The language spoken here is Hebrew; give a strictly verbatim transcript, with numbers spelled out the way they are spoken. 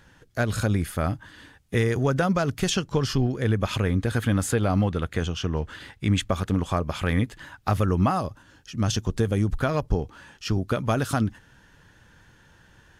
אל-חליפה, הוא אדם בעל קשר כלשהו לבחריין, תכף ננסה לעמוד על הקשר שלו עם משפחת המלוכה הבחריינית, אבל לומר, מה שכותב איוב קרא פה, שהוא בא לכאן